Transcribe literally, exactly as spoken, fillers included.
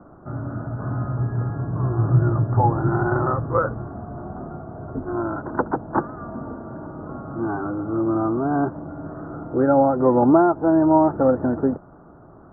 I'm pulling that up, but uh, nah, let's zoom in on that. We don't want Google Maps anymore, so we're just going to click